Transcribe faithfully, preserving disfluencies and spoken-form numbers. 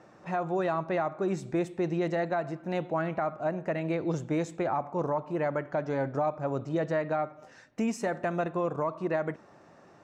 है वो यहाँ पे आपको इस बेस पे दिया जाएगा। जितने पॉइंट आप अर्न करेंगे उस बेस पे आपको रॉकी रैबिट का जो एयर ड्रॉप है वो दिया जाएगा। तीस सितंबर को रॉकी रैबिट